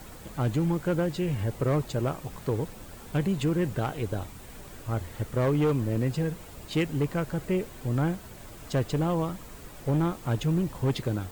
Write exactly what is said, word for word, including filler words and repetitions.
ᱟᱸᱡᱚᱢ ᱟᱠᱟᱫᱟ ᱡᱮ ᱦᱮᱯᱨᱟᱣ ᱪᱟᱞᱟᱜ ᱚᱠᱛᱚ ᱟᱹᱰᱤ ᱡᱳᱨᱮ ᱫᱟᱜ ᱮᱫᱟ ᱟᱨ ᱦᱮᱯᱨᱟᱣᱤᱭᱟᱹ ᱢᱮᱱᱮᱡᱟᱨ ᱪᱮᱫ ᱞᱮᱠᱟ ᱠᱟᱛᱮ ᱚᱱᱟ ᱪᱟᱪᱞᱟᱣᱼᱟ ᱚᱱᱟ ᱟᱸᱡᱚᱢᱤᱧ ᱠᱷᱚᱡ ᱠᱟᱱᱟ ᱾